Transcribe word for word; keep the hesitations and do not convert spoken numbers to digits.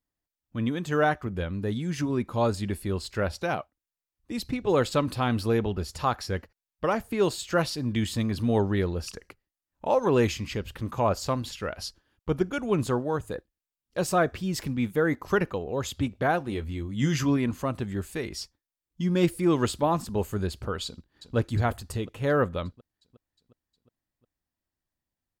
When you interact with them, they usually cause you to feel stressed out. These people are sometimes labeled as toxic, but I feel stress-inducing is more realistic. All relationships can cause some stress, but the good ones are worth it. S I Ps can be very critical or speak badly of you, usually in front of your face. You may feel responsible for this person, like you have to take care of them.